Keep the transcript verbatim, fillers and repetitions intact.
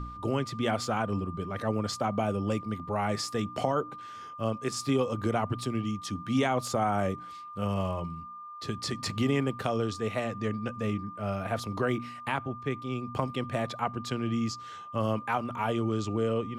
going to be outside a little bit, like I want to stop by the Lake McBride State Park, um, it's still a good opportunity to be outside, um, to, to to get in the colors. They had their they uh, have some great apple picking, pumpkin patch opportunities um, out in Iowa as well. You know.